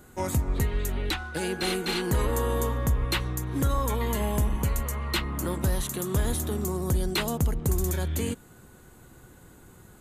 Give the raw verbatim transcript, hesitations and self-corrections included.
Hey baby, no, no, no ves que me estoy muriendo por tu ratito.